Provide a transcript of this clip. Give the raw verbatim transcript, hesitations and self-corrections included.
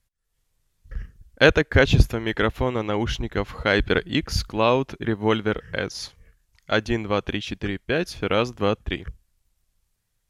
Это качество микрофона наушников HyperX Cloud Revolver S. один, два, три, четыре, пять, раз, два, три.